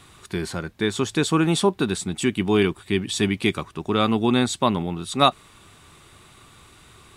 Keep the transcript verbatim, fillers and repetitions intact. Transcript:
定されて、そしてそれに沿ってですね、中期防衛力整備計画と、これはあのごねんスパンのものですが、